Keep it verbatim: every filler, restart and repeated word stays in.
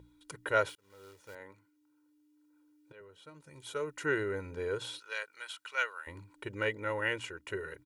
the custom of the thing. There was something so true in this that Miss Clevering could make no answer to it.